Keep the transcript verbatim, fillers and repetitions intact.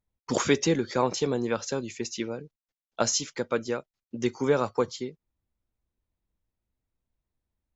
Pour fêter le quarantième anniversaire du festival, Asif Kapadia, découvert à Poitiers.